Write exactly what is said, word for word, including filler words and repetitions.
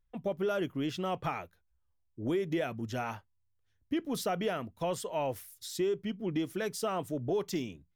popular recreational park wey dey Abuja. People sabi am cause of say people dey flex am for boating,